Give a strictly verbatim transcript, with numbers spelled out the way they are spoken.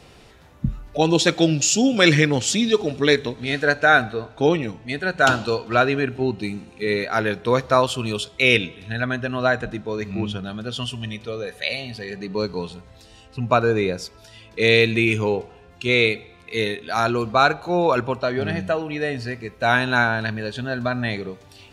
Cuando se consume el genocidio completo. Mientras tanto, coño. Mientras tanto, Vladimir Putin eh, alertó a Estados Unidos. Él generalmente no da este tipo de discursos, mm. generalmente son sus ministros de defensa y ese tipo de cosas. Hace un par de días. Él dijo que eh, a los barcos, al portaaviones mm. estadounidense que está en, la, en las inmediaciones del Mar Negro,